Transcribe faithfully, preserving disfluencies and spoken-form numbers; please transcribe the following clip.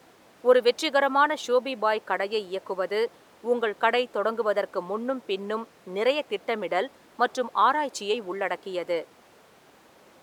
ஒரு வெற்றிகரமான ஷோபி பாய் கடையை இயக்குவது உங்கள் கடை தொடங்குவதற்கு முன்னும் பின்னும் நிறைய திட்டமிடல் மற்றும் ஆராய்ச்சியை உள்ளடக்கியது.